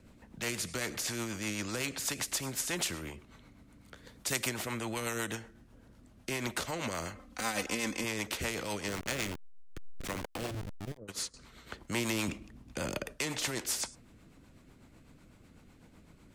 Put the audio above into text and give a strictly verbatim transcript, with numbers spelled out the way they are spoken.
dates back to the late sixteenth century, taken from the word Enkoma, I N N K O M A, from Old Norse, meaning uh, entrance